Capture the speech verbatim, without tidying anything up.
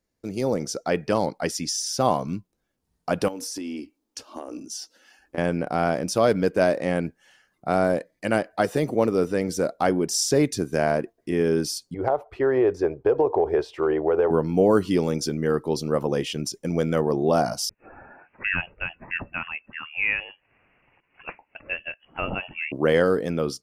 and healings. I don't. I see some. I don't see tons. And uh, and so I admit that. And uh, and I, I think one of the things that I would say to that is you have periods in biblical history where there were more healings and miracles and revelations and when there were less. Rare in those